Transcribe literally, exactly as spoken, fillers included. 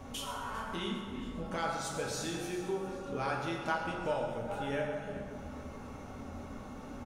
E um caso específico lá de Itapipoca, que é